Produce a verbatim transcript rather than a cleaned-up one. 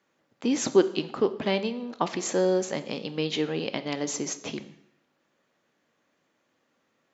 This would include planning officers and an imagery analysis team.